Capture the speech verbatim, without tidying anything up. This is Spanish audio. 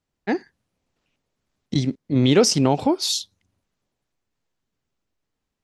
¿Eh? ¿Y miro sin ojos?